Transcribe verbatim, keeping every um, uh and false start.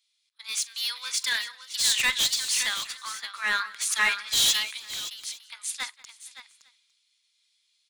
When his meal was done, he stretched himself on the ground beside his sheep and goats, and slept.